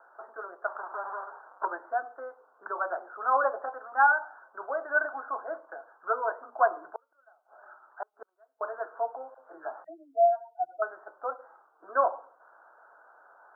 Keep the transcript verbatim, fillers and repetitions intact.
Lo que están pensando comerciantes y locatarios. Una obra que está terminada no puede tener recursos extras luego de cinco años. Y por otro lado, hay que poner el foco en la seguridad actual del sector y no